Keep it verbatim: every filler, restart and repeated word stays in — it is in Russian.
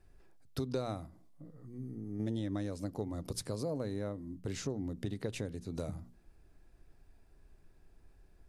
Туда мне моя знакомая подсказала, я пришел, мы перекачали туда